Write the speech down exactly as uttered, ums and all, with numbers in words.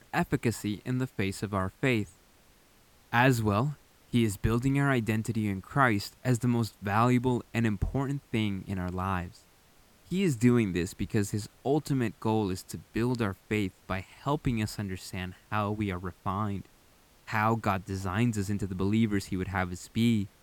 efficacy in the face of our faith. As well, He is building our identity in Christ as the most valuable and important thing in our lives. He is doing this because His ultimate goal is to build our faith by helping us understand how we are refined, how God designs us into the believers He would have us be,